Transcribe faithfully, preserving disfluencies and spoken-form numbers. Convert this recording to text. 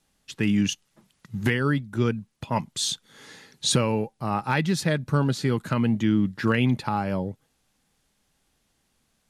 They use very good pumps. So uh, I just had Permaseal come and do drain tile